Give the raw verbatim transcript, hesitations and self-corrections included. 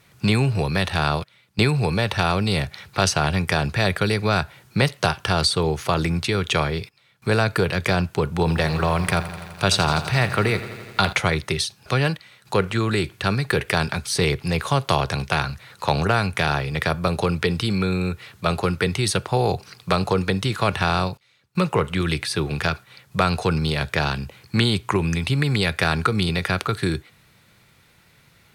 นิ้วหัวแม่เท้านิ้วหัวแม่เท้าเนี่ยภาษาทางการแพทย์เขาเรียกว่า metatarsopharyngeal joint เวลาเกิดอาการปวดบวมแดงร้อนครับภาษาแพทย์เขาเรียก arthritis เพราะฉะนั้นกรดยูริกทำให้เกิดการอักเสบในข้อต่อต่างๆของร่างกายนะครับบางคนเป็นที่มือบางคนเป็นที่สะโพกบางคนเป็นที่ข้อเท้าเมื่อกรดยูริกสูงครับบางคนมีอาการมีอีกกลุ่มหนึ่งที่ไม่มีอาการก็มีนะครับก็คือ